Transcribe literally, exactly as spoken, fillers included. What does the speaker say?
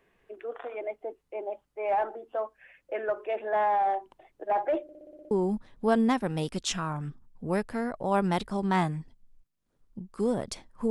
incluso y en este en este ámbito en lo que es la la pesca. Who will never make a charm, worker or medical man. Good. Who